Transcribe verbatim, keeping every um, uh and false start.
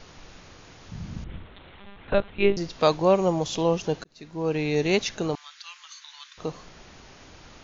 Как ездить по горному сложной категории речка на моторных лодках?